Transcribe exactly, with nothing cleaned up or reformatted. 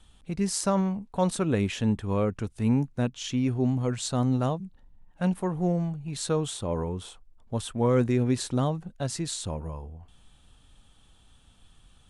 It is some consolation to her to think that she whom her son loved, and for whom he so sorrows, was worthy of his love as his sorrow.